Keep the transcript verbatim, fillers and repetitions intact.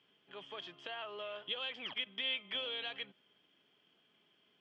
Go for your Tyler. Yo, ex can dig good. I can.